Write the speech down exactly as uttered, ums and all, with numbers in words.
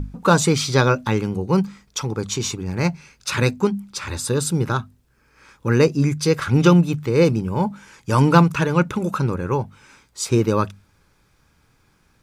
가수의 시작을 알린 곡은 천구백칠십일 년에 잘했군 잘했어였습니다. 원래 일제강점기 때의 민요 영감 타령을 편곡한 노래로 세대와